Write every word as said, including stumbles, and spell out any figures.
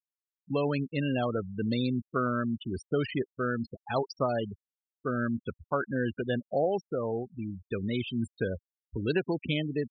flowing in and out of the main firm to associate firms to outside firms to partners, but then also these donations to political candidates